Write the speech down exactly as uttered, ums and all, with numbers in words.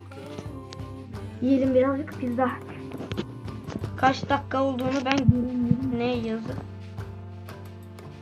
Yiyelim birazcık pizza. Kaç dakika olduğunu ben göremiyorum. Ne yazık.